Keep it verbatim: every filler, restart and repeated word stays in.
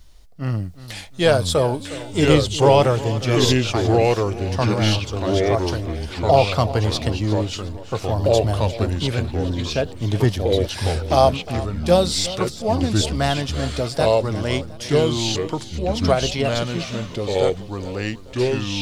Mm. Yeah, so it yeah, is broader so than just it is broader than turnarounds or restructuring. All companies can use performance All management, even as you said, individuals. Um, does performance management, does that um, relate to does strategy execution? Does that relate to